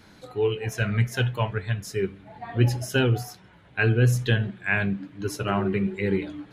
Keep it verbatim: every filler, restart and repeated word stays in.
School is a mixed comprehensive which serves Alveston and the surrounding area.